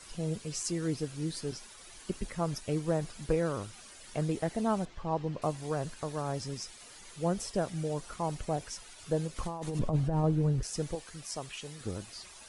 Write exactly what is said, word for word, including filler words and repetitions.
obtain a series of uses, it becomes a rent bearer, and the economic problem of rent arises, one step more complex than the problem of valuing simple consumption goods.